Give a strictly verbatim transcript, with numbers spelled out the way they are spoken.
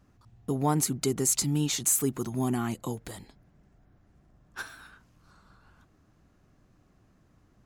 The ones who did this to me should sleep with one eye open.